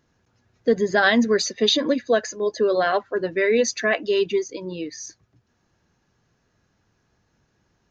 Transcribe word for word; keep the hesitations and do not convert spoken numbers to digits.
The designs were sufficiently flexible to allow for the various track gauges in use.